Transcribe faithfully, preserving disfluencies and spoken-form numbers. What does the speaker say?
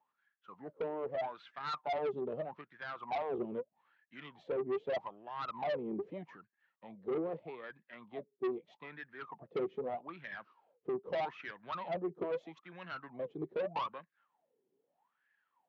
So if your car has five thousand to one hundred fifty thousand miles on it, you need to save yourself a lot of money in the future and go ahead and get the extended vehicle protection like we have through CarShield. one eight hundred car sixty one hundred, mention the code Bubba.